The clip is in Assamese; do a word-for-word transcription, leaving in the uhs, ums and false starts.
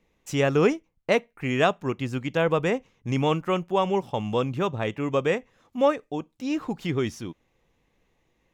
ক্ৰ'ৱেছিয়ালৈ এক ক্ৰীড়া প্ৰতিযোগিতাৰ বাবে নিমন্ত্ৰণ পোৱা মোৰ সম্বন্ধীয় ভাইটোৰ বাবে মই অতি সুখী হৈছোঁ